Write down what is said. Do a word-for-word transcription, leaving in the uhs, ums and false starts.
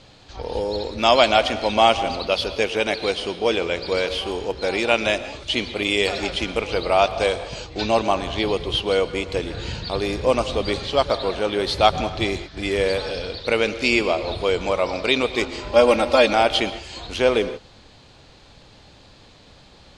Na ovaj način pomažemo da se te žene koje su oboljele, koje su operirane, čim prije i čim brže vrate u normalni život u svoje obitelji. Ali ono što bih svakako želio istaknuti je preventiva o kojoj moramo brinuti. Pa evo na taj način želim